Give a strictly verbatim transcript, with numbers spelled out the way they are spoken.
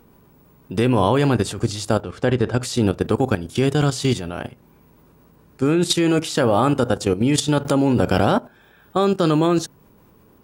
でも青山で食事した後二人でタクシーに乗ってどこかに消えたらしいじゃない。文集の記者はあんたたちを見失ったもんだから、あんたのマンション